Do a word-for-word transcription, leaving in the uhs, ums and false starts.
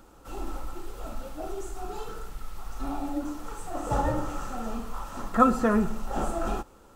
Come, Siri.